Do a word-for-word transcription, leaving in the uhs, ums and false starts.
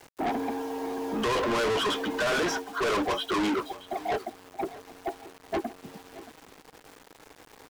Dos nuevos hospitales fueron construidos.